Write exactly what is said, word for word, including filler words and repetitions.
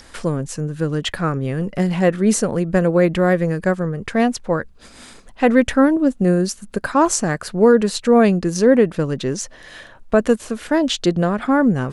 influence in the village commune and had recently been away driving a government transport, had returned with news that the Cossacks were destroying deserted villages, but that the French did not harm them.